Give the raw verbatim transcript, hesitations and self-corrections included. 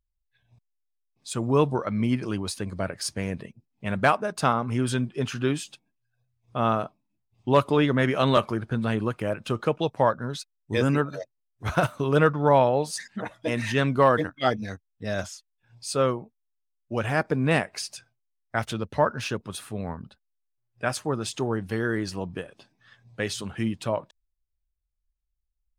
So Wilbur immediately was thinking about expanding. And about that time, he was in, introduced, uh, luckily or maybe unluckily, depends on how you look at it, to a couple of partners, yes, Leonard Leonard Rawls and Jim Gardner. Jim Gardner, yes. So what happened next after the partnership was formed, that's where the story varies a little bit based on who you talk to.